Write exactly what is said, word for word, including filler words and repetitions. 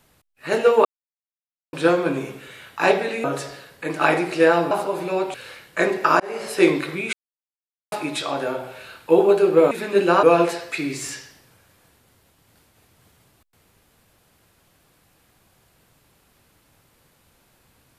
Hello, Germany. I believe and I declare love of Lord, and I think we should love each other over the world, even the world peace.